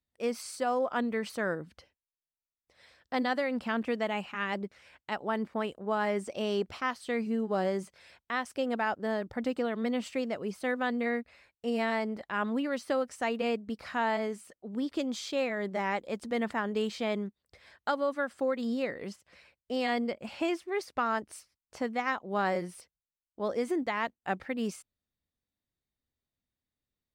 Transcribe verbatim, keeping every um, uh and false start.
is so underserved. Another encounter that I had at one point was a pastor who was asking about the particular ministry that we serve under. And um, we were so excited because we can share that it's been a foundation of over forty years. And his response to that was, well, isn't that a pretty